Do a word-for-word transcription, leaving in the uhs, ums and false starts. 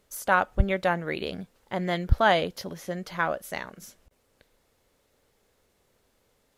Stop when you're done reading, and then play to listen to how it sounds.